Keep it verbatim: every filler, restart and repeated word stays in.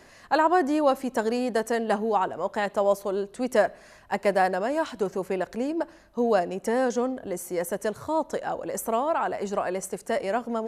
العبادي وفي تغريدة له على موقع التواصل تويتر أكد أن ما يحدث في الإقليم هو نتاج للسياسة الخاطئة والإصرار على إجراء الاستفتاء رغم